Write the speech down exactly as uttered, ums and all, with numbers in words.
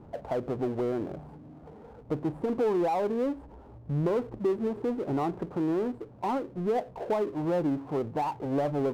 type of awareness. But the simple reality is, most businesses and entrepreneurs aren't yet quite ready for that level of